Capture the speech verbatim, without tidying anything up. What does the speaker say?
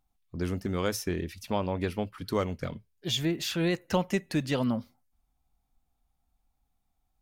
Déjà, t'aimerais, c'est effectivement un engagement plutôt à long terme. Je vais, je vais tenter de te dire non.